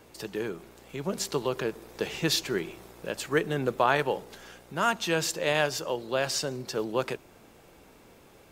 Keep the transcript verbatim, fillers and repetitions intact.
to do. He wants to look at the history that's written in the Bible, not just as a lesson to look at